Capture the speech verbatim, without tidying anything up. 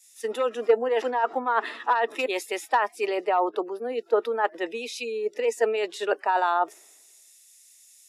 Sunt Giurgiu de Mureș, până acum altfel este stațiile de autobuz, nu e tot una de vii și trebuie să mergi ca la